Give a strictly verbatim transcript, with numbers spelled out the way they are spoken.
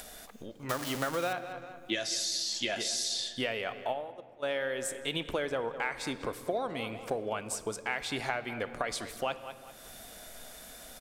Remember, you remember that? Yes, yes. Yeah, yeah, yeah. All the players, any players that were actually performing for once was actually having their price reflect